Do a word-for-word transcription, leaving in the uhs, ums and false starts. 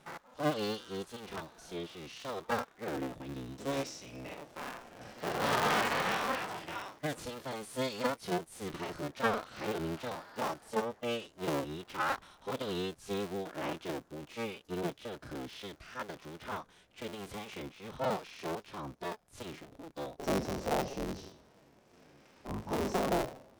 欢迎一进场先是受到热烈欢迎，最新的热情粉丝要求自拍合照，还有民众要酒杯友谊茶，侯友宜几乎来者不拒，因为这可是他的主场。确定参选之后首场的竞选活动，这次是要选举，然后他们说的